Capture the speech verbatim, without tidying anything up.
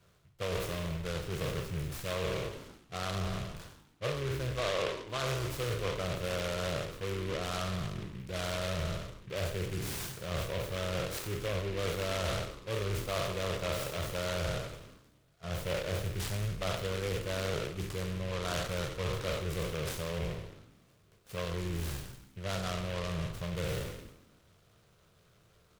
both on the football team. So um, what do you think about, why is it so important uh, for you um, the, the ethics of, of uh, Scruton, who was uh, already started out as, as a as an esthetician, but uh, later became more like a political reporter, so so he ran out more on, from there.